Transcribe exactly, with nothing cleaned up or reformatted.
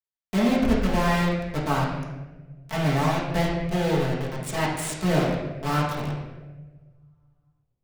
Then you put the wire to the bottom, and then all bend forward and sat still, rocking.